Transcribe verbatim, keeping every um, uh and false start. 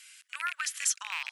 Nor was this all.